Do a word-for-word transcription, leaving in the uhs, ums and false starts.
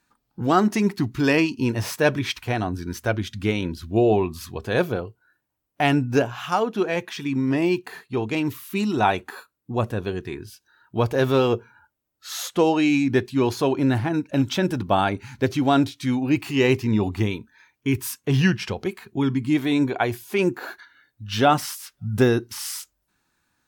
wanting to play in established canons, in established games, worlds, whatever, and how to actually make your game feel like whatever it is, whatever story that you're so en- enchanted by that you want to recreate in your game. It's a huge topic. We'll be giving, I think, just the